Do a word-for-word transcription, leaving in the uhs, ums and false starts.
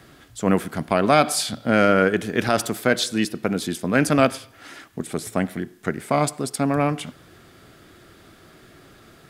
So when we compile that, uh, it, it has to fetch these dependencies from the internet, which was thankfully pretty fast this time around.